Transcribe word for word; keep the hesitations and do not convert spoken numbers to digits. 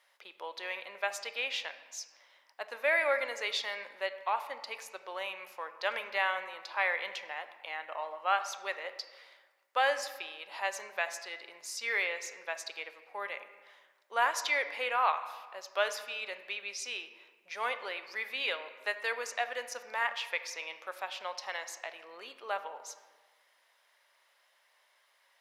people doing investigations, at the very organization that often takes the blame for dumbing down the entire internet, and all of us with it, BuzzFeed has invested in serious investigative reporting. Last year it paid off, as BuzzFeed and the B B C jointly revealed that there was evidence of match fixing in professional tennis at elite levels.